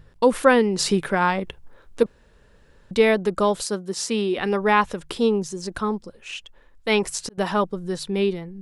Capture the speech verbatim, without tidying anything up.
"O friends," he cried, "the dared the gulfs of the sea, and the wrath of kings is accomplished, thanks to the help of this maiden.